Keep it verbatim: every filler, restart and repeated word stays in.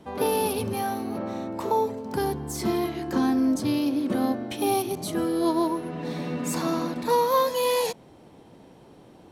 코끝을 간지럽히죠.